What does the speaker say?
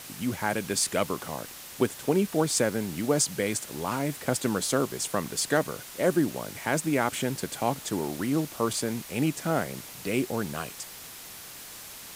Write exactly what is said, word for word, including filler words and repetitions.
you had a Discover card. With twenty-four seven U S-based live customer service from Discover, everyone has the option to talk to a real person anytime, day or night.